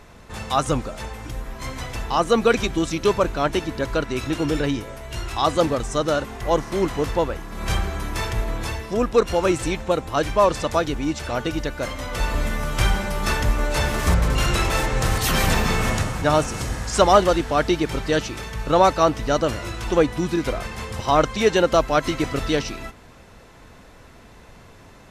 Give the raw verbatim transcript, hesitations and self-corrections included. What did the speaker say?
आजमगढ़ आजमगढ़ की दो सीटों पर कांटे की टक्कर देखने को मिल रही है। आजमगढ़ सदर और फूलपुर पवई। फूलपुर पवई सीट पर भाजपा और सपा के बीच कांटे की टक्कर है। यहां से समाजवादी पार्टी के प्रत्याशी रमाकांत यादव है, तो वहीं दूसरी तरफ भारतीय जनता पार्टी के प्रत्याशी